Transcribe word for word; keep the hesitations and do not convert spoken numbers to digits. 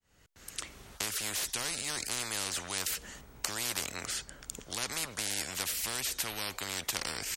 If you start your emails with greetings, let me be the first to welcome you to Earth.